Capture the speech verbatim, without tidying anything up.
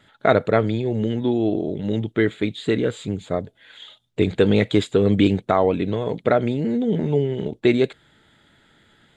Cara, pra mim o mundo, o mundo perfeito seria assim, sabe? Tem também a questão ambiental ali. Não, para mim não, não teria